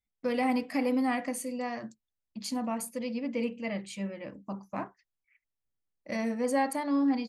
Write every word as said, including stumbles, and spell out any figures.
Böyle hani kalemin arkasıyla içine bastığı gibi delikler açıyor böyle ufak ufak. Ee, ve zaten o hani